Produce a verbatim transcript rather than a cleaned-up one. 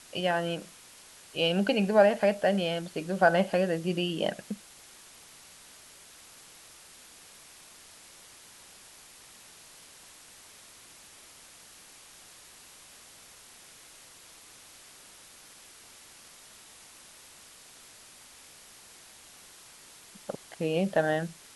يعني يعني ممكن يكذبوا عليا في حاجات تانية يعني، بس يكذبوا عليا في حاجة زي دي ليه يعني؟ اوكي تمام.